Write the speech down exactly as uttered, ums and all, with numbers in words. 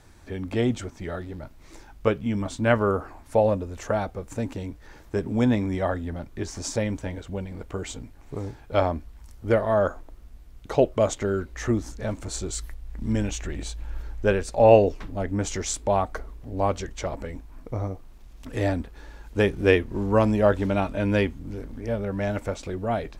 to engage with the argument. But you must never fall into the trap of thinking that winning the argument is the same thing as winning the person. Right. Um, there are cult buster truth emphasis ministries that it's all like Mister Spock logic chopping. Uh-huh. And they they run the argument out, and they, they yeah they're manifestly right.